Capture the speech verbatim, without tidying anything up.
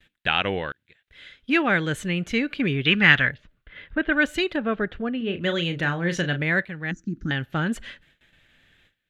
dot org. You are listening to Community Matters. With a receipt of over twenty-eight million dollars in American Rescue Plan funds,